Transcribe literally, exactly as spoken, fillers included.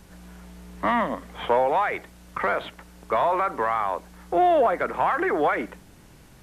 Hmm, so light, crisp, golden brown. Oh, I could hardly wait.